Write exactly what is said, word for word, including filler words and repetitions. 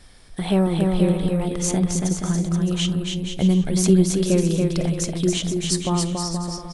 A herald appeared here at the sentence of condemnation, and then proceeded to carry it into execution as follows.